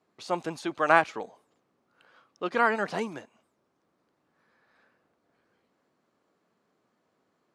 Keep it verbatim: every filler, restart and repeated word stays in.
something supernatural. Look at our entertainment.